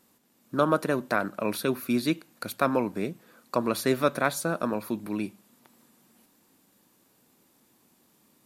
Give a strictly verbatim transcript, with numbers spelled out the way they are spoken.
No m'atreu tant el seu físic, que està molt bé, com la seva traça amb el futbolí.